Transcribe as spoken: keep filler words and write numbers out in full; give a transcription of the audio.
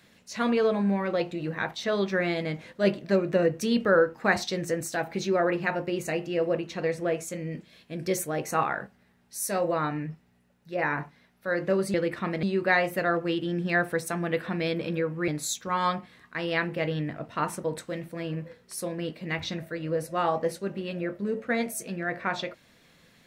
Tell me a little more, like, do you have children? And like the, the deeper questions and stuff, because you already have a base idea what each other's likes and, and dislikes are. So, um, yeah, for those really coming in, you guys that are waiting here for someone to come in and you're really strong, I am getting a possible twin flame soulmate connection for you as well. This would be in your blueprints, in your Akashic.